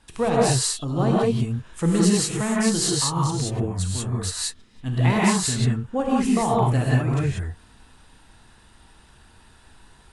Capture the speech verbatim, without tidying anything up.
express a liking for Missus Francis Osborne's works and asked him what he thought of that writer.